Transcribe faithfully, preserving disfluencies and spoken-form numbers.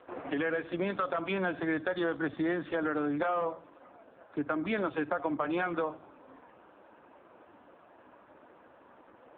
El agradecimiento también al secretario de Presidencia, Álvaro Delgado, que también nos está acompañando